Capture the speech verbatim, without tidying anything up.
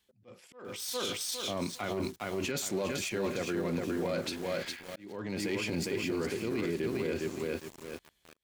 First, first um, I would I would just love to share with everyone what what the organizations that you're affiliated with with